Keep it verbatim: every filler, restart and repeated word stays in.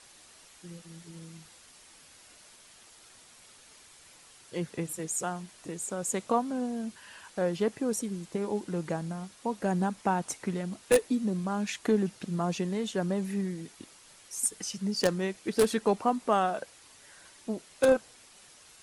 Mhm. Et, et c'est ça, c'est ça. C'est comme euh, euh, j'ai pu aussi visiter au- le Ghana. Au Ghana particulièrement, eux, ils ne mangent que le piment. Je n'ai jamais vu, je n'ai jamais, je, je comprends pas. Pour eux,